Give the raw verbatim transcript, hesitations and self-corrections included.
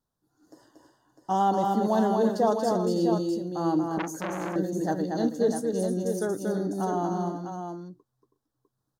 Um, if you want to reach out to me, um, if you have an interest in certain um,